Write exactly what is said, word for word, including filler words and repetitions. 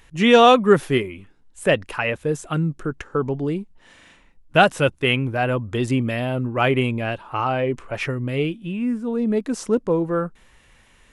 "Geography," said Caiaphas unperturbably. "That's a thing that a busy man writing at high pressure may easily make a slip over."